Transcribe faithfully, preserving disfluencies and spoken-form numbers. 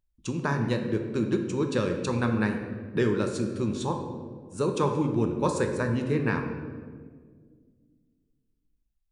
chúng ta nhận được từ Đức Chúa Trời trong năm nay đều là sự thương xót, dẫu cho vui buồn có xảy ra như thế nào.